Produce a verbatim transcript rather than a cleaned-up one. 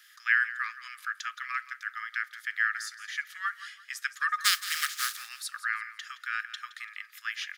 glaring problem for Tokamak that they're going to have to figure out a solution for is the protocol pretty much revolves around Toka token inflation.